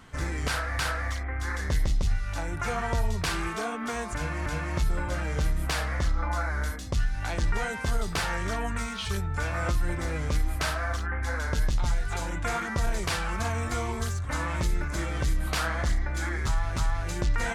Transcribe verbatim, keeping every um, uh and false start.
I don't wanna be the man to take away. I work for my own each and every day. I, I got my own, I know it's crazy.